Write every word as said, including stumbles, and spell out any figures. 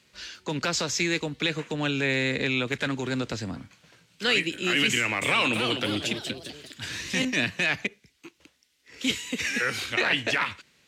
con casos así de complejos como el de el, lo que están ocurriendo esta semana. No, y, y, a mí me tiene amarrado, no puedo contar ni chiste. Ay, ya.